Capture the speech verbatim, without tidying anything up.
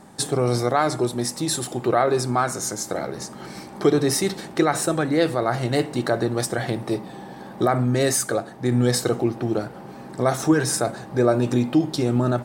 nuestros rasgos mestizos culturales más ancestrales. Puedo decir que la samba lleva la genética de nuestra gente, la mezcla de nuestra cultura, la fuerza de la negritud que emana